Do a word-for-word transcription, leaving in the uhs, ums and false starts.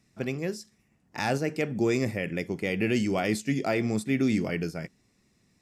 happening is, as I kept going ahead, like, okay, I did a U I. I used to, I mostly do U I design.